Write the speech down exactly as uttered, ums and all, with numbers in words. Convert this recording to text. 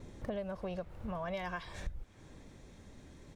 ก็เลยมาคุยกับหมอเนี่ยแหละค่ะ